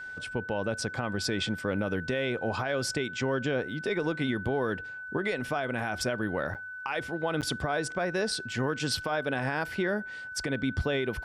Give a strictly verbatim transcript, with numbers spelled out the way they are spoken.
Football, that's a conversation for another day. Ohio State, Georgia, you take a look at your board, we're getting five and a halves everywhere. I, for one, am surprised by this. Georgia's five and a half here. It's going to be played, of